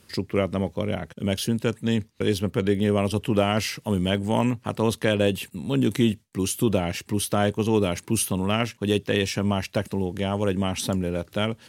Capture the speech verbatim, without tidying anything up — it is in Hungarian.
struktúrát nem akarják megszüntetni, részben pedig nyilván az a tudás, ami megvan, hát ahhoz kell egy mondjuk így plusz tudás, plusz tájékozódás, plusz tanulás, hogy egy teljesen más technológiával, egy más szemlélettel